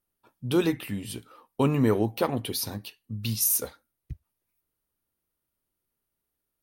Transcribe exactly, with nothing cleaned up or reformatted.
de l'Écluse au numéro quarante-cinq BIS